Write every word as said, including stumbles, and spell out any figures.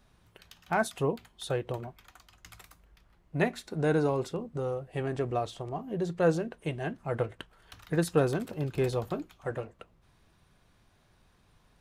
astrocytoma. Next, there is also the hemangioblastoma. It is present in an adult. It is present in case of an adult.